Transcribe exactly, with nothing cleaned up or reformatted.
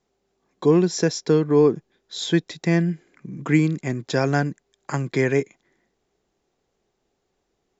Gloucester Road Swettenham Green and Jalan Anggerek